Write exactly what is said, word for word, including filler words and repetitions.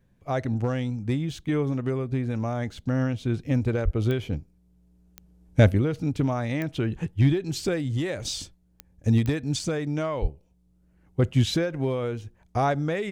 I can bring these skills and abilities and my experiences into that position. Now, if you listen to my answer, you didn't say yes and you didn't say no. What you said was, I may